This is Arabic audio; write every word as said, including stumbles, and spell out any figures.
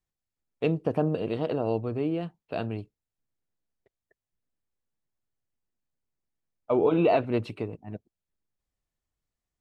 امتى تم إلغاء العبودية في أمريكا؟ أو قول لي افريج كده يعني.